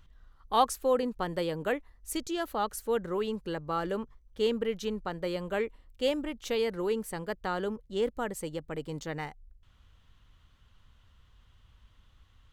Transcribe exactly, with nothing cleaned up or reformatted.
ஆக்ஸ்ஃபோர்டின் பந்தயங்கள் city of Oxford rowing கிளப்பாலும், கேம்பிரிட்ஜின் பந்தயங்கள் Cambridgeshire rowing சங்கத்தாலும் ஏற்பாடு செய்யப்படுகின்றன.